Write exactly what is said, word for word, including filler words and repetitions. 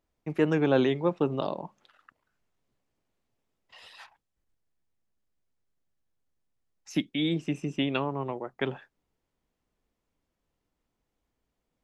limpiando con la lengua, pues no. Sí, sí, sí, sí, no, no, no, guácala.